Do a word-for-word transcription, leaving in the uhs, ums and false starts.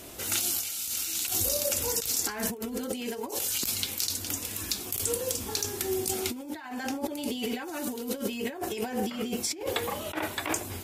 আর হলুদও দিয়ে দেবো, নুনটা আন্দাজ মতনই দিয়ে দিলাম, আর হলুদও দিয়ে দিলাম। এবার দিয়ে দিচ্ছি